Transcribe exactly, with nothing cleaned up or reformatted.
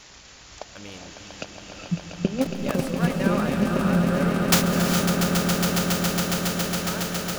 I mean, yeah, so right now I am